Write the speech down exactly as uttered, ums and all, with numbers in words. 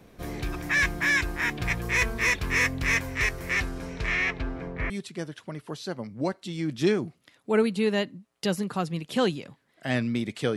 You together twenty-four seven. What do you do? What do we do that doesn't cause me to kill you? And me to kill you.